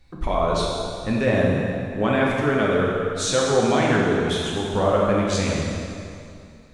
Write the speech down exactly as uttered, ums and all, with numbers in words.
Pause, and then, one after another, several minor witnesses were brought up and examined.